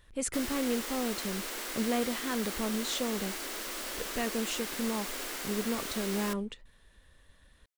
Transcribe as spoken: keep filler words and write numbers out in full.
His companion followed him and laid a hand upon his shoulder, but Bego shook him off and would not turn round.